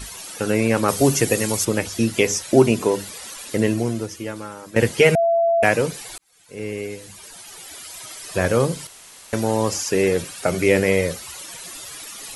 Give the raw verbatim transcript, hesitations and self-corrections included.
gastronomía mapuche tenemos un ají que es único en el mundo, se llama merquén, claro. Eh, claro. Tenemos eh, también... Eh,